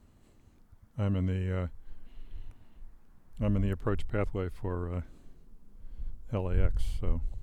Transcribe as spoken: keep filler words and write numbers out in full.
I'm in the uh, I'm in the approach pathway for uh, L A X, so